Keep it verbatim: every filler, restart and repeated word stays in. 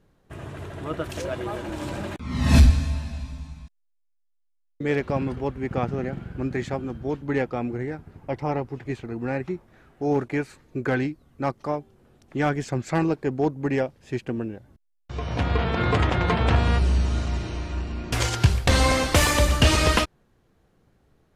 बहुत अच्छा कार्य। मेरे काम में बहुत विकास हो रहा। मंत्री साहब ने बहुत बढ़िया काम किया। अठारह फुट की सड़क बना रखी और केस गली नाका यहाँ की शमशान लग के बहुत बढ़िया सिस्टम बन रहा।